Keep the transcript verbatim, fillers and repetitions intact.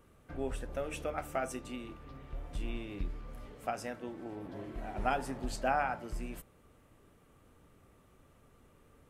Gosto. Então eu estou na fase de, de fazendo o, a análise dos dados e